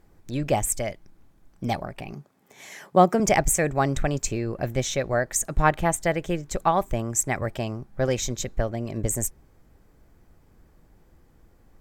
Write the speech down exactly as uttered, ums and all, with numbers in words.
You guessed it, networking. Welcome to episode one twenty-two of This Shit Works, a podcast dedicated to all things networking, relationship building, and business.